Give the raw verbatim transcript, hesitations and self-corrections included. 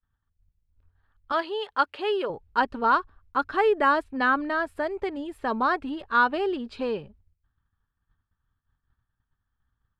અહીં અખૈયો અથવા અખઈદાસ નામના સંતની સમાધિ આવેલી છે.